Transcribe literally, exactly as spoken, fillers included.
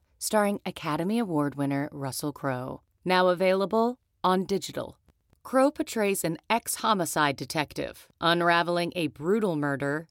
starring Academy Award winner Russell Crowe. Now available on digital. Crowe portrays an ex-homicide detective unraveling a brutal murder